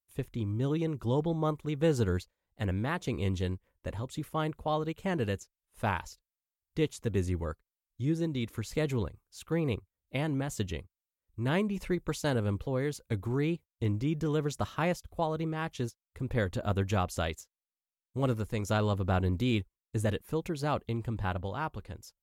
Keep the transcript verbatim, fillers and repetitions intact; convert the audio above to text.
fifty million global monthly visitors, and a matching engine that helps you find quality candidates fast. Ditch the busy work. Use Indeed for scheduling, screening, and messaging. ninety-three percent of employers agree Indeed delivers the highest quality matches compared to other job sites. One of the things I love about Indeed is that it filters out incompatible applicants.